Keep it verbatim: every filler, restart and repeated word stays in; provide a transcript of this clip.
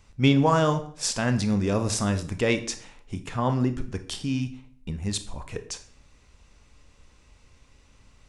Meanwhile, standing on the other side of the gate, he calmly put the key in his pocket.